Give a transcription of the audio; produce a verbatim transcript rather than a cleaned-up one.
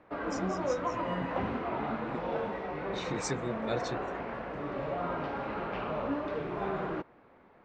Sí, sí, sí, sí. Ese fue un parche.